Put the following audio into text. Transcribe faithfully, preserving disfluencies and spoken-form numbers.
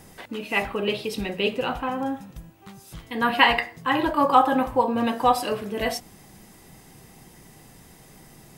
Nu ga ik gewoon lichtjes mijn beker eraf halen. En dan ga ik eigenlijk ook altijd nog gewoon met mijn kwast over de rest.